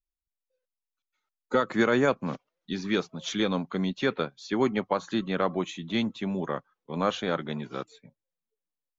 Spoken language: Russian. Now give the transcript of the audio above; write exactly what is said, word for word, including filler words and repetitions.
Как, вероятно, известно членам Комитета, сегодня последний рабочий день Тимура в нашей Организации.